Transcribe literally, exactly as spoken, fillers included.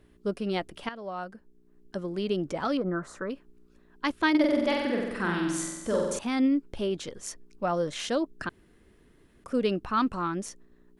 Looking at the catalog of a leading dahlia nursery, I find that the decorative kinds fill ten pages, while the show kinds, including pompons,